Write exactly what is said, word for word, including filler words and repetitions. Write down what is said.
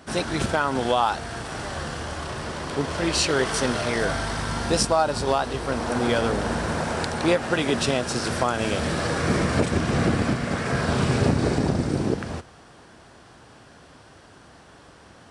I think we found the lot. We're pretty sure it's in here. This lot is a lot different than the other one. We have pretty good chances of finding it.